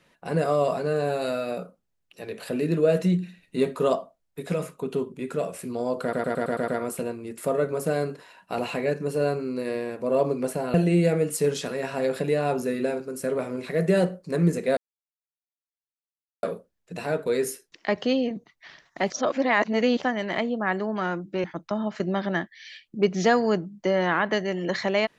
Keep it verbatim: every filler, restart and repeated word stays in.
انا اه انا يعني بخليه دلوقتي يقرا يقرا في الكتب، يقرا في المواقع، مثلا يتفرج مثلا على حاجات مثلا، آه، برامج مثلا، خليه يعمل سيرش على اي حاجه، وخليه يلعب زي لعبه من سيربح، من الحاجات دي هتنمي ذكائه، فدي حاجه كويسه. اكيد. أكيد في اعتنادية فعلا ان اي معلومة بنحطها في دماغنا بتزود عدد الخلايا